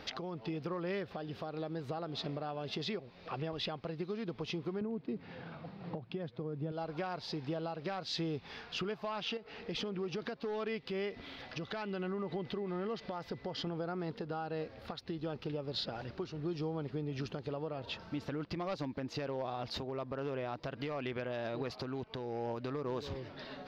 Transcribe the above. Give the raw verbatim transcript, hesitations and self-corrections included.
Sconti dietro lì, fargli fare la mezzala mi sembrava eccessivo. Abbiamo, siamo partiti così, dopo cinque minuti ho chiesto di allargarsi, di allargarsi sulle fasce, e sono due giocatori che giocando nell'uno contro uno nello spazio possono veramente dare fastidio anche agli avversari. Poi sono due giovani, quindi è giusto anche lavorarci. Mister, l'ultima cosa, un pensiero al suo collaboratore, a Tardioli, per questo lutto doloroso.